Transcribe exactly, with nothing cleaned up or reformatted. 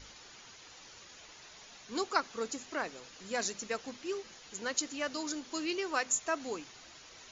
Ну как против правил? Я же тебя купил, значит, я должен повелевать с тобой.